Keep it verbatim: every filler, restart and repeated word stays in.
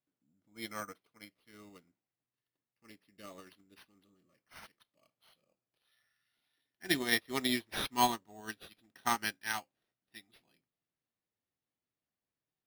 Leonardo's twenty-two and twenty-two dollars, and this one's only like six bucks. So anyway, if you want to use the smaller boards, you can comment out things like